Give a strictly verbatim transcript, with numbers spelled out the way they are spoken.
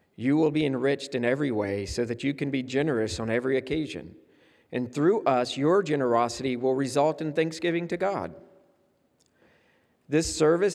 You will be enriched in every way so that you can be generous on every occasion. And through us, your generosity will result in thanksgiving to God. This service